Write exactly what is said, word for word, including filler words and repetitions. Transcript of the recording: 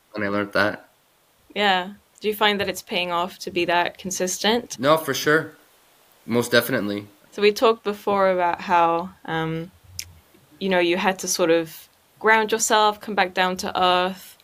when I learned that. Yeah. Do you find that it's paying off to be that consistent? No, for sure. Most definitely. So we talked before about how, um, you know, you had to sort of ground yourself, come back down to earth.